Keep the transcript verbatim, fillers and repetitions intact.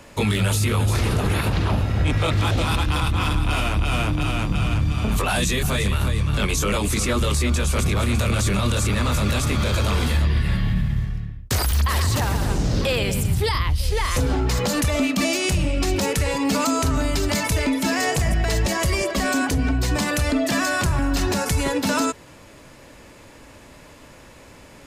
Combinació guanyadora. Flash F M, emissora oficial del Sitges Festival Internacional de Cinema Fantàstic de Catalunya. Això és Flash. El baby que tengo en el sexo es especialista. Me lo entra, lo siento.